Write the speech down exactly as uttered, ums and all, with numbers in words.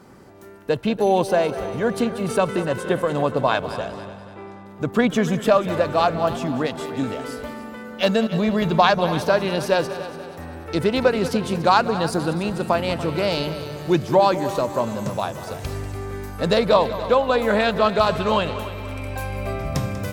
That people will say, you're teaching something that's different than what the Bible says. The preachers who tell you that God wants you rich do this. And then we read the Bible and we study and it says, if anybody is teaching godliness as a means of financial gain, withdraw yourself from them, the Bible says. And they go, don't lay your hands on God's anointed.